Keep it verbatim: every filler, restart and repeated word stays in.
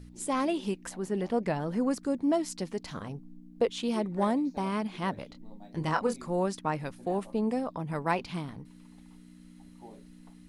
Sally Hicks was a little girl who was good most of the time, but she had one bad habit, and that was caused by her forefinger on her right hand.